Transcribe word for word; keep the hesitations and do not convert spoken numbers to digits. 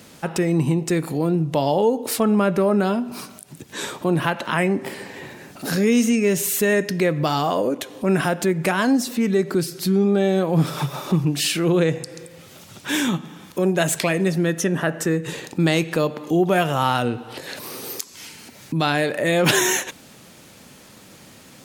hatte im Hintergrund Bauch von Madonna und hat ein riesiges Set gebaut und hatte ganz viele Kostüme und Schuhe. Und das kleine Mädchen hatte Make-up überall, weil er